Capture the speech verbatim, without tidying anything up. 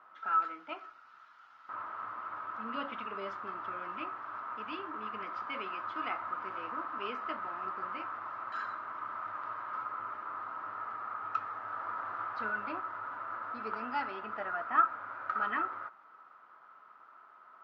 కావాలంటే ఇందులో చిటికెడు వేస్తున్నాను చూడండి. ఇది మీకు నచ్చితే వేయచ్చు, లేకపోతే లేదు. వేస్తే బాగుంటుంది. చూడండి, ఈ విధంగా వేగిన తర్వాత మనం